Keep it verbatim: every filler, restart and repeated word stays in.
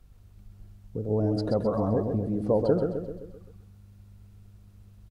with a lens cover on it, U V filter.